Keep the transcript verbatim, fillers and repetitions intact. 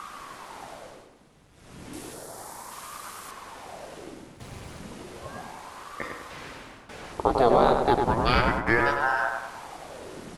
ก็จะว่าแต่ผลงาน